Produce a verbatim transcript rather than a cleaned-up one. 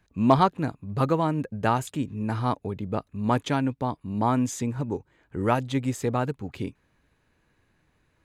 ꯃꯍꯥꯛꯅ ꯚꯒꯋꯟꯠ ꯗꯥꯁꯀꯤ ꯅꯍꯥ ꯑꯣꯏꯔꯤꯕ ꯃꯆꯥꯅꯨꯄꯥ ꯃꯥꯟ ꯁꯤꯡꯍꯕꯨ ꯔꯥꯖ꯭ꯌꯒꯤ ꯁꯦꯕꯥꯗ ꯄꯨꯈꯤ꯫